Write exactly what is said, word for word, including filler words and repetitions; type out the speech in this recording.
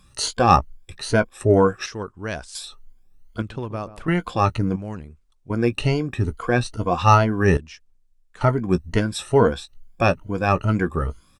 stop except for short rests until about three o'clock in the morning, when they came to the crest of a high ridge, covered with dense forest, but without undergrowth.